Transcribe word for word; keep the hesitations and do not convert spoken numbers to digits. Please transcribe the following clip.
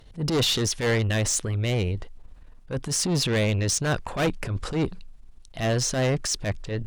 The dish is very nicely made, but the suzerain is not quite complete, as I expected.